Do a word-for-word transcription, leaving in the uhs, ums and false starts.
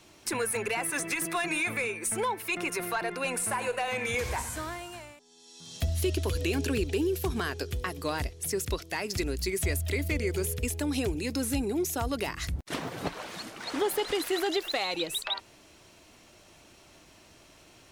Últimos ingressos disponíveis. Não fique de fora do ensaio da Anitta. Fique por dentro e bem informado. Agora, seus portais de notícias preferidos estão reunidos em um só lugar. Você precisa de férias.